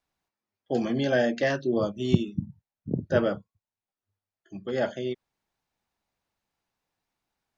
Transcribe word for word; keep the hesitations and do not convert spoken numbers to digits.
ผมไม่มีอะไรแก้ตัวพี่แต่แบบผมก็อยากให้